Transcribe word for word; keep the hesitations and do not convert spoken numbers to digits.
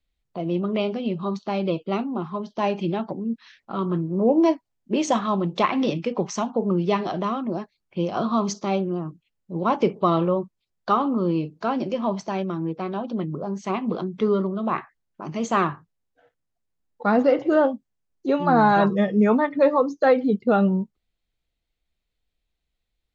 Tại vì Măng Đen có nhiều homestay đẹp lắm, mà homestay thì nó cũng ờ, mình muốn á, biết sao không, mình trải nghiệm cái cuộc sống của người dân ở đó nữa. Thì ở homestay là quá tuyệt vời luôn. Có người có những cái homestay mà người ta nấu cho mình bữa ăn sáng bữa ăn trưa luôn đó bạn. Bạn thấy sao? Quá dễ thương. Nhưng Ừ, mà rồi. n- nếu mà thuê homestay thì thường